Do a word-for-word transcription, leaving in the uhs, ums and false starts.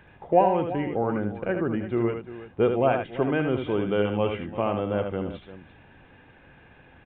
quality or an integrity to it that lacks tremendously there unless you find an F M C.